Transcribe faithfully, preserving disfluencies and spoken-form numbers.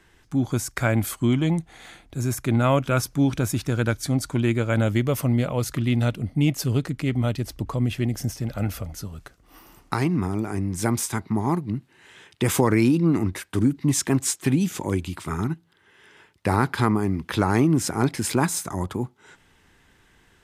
Buches Kein Frühling. Das ist genau das Buch, das sich der Redaktionskollege Rainer Weber von mir ausgeliehen hat und nie zurückgegeben hat. Jetzt bekomme ich wenigstens den Anfang zurück. Einmal, ein Samstagmorgen, der vor Regen und Trübnis ganz triefäugig war, da kam ein kleines, altes Lastauto